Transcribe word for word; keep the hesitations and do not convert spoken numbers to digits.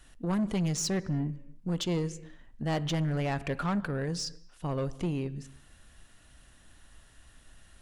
One thing is certain, which is that generally after conquerors follow thieves.